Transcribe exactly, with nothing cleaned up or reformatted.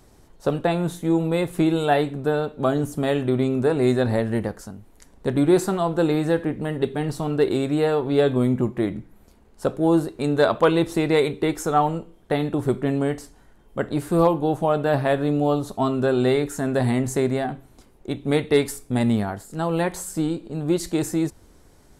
Sometimes you may feel like the burn smell during the laser head reduction. The duration of the laser treatment depends on the area we are going to treat. Suppose in the upper lips area it takes around ten to fifteen minutes, but if you have go for the hair removals on the legs and the hands area, it may take many hours. Now let's see in which cases